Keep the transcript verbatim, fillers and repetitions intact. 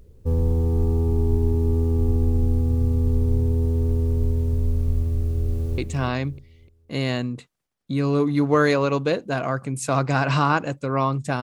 Time, and you you worry a little bit that Arkansas got hot at the wrong time.